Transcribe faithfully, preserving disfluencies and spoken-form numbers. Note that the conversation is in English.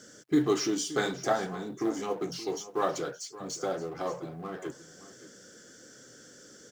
People should spend time on improving open source projects instead of helping market.